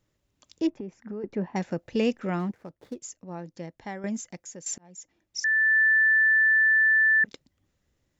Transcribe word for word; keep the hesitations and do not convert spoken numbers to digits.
It is good to have a playground for kids while their parents exercise.